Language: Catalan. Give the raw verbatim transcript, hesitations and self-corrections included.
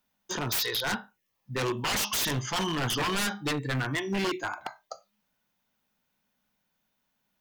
francesa, del bosc se'n fa una zona d'entrenament militar.